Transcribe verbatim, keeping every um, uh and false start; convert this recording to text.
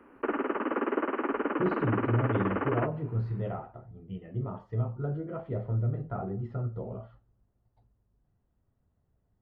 Quest'ultimo viene ancora oggi considerata, in linea di massima, la geografia fondamentale di Sant'Olaf.